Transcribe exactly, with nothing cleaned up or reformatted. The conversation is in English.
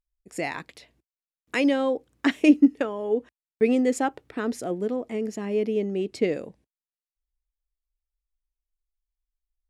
exact. I know, I know. Bringing this up prompts a little anxiety in me too.